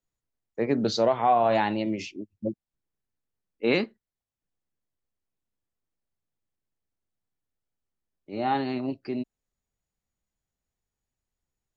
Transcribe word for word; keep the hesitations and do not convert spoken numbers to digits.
فكره بصراحه يعني مش ايه. يعني ممكن.